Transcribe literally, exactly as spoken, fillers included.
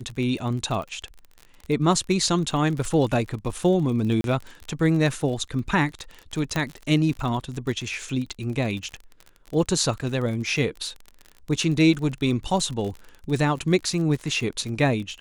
to be untouched. It must be some time before they could perform a manoeuvre to bring their force compact to attack any part of the British fleet engaged, or to succour their own ships, which indeed would be impossible without mixing with the ships engaged.